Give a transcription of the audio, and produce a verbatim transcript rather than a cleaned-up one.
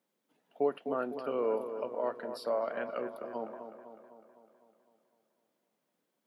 portmanteau of Arkansas and Oklahoma.